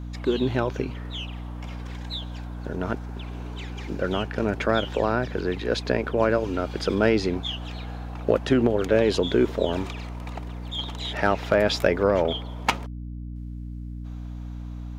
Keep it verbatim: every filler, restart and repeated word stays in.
It's good and healthy. They're not they're not gonna try to fly because they just ain't quite old enough. It's amazing what two more days will do for them, how fast they grow.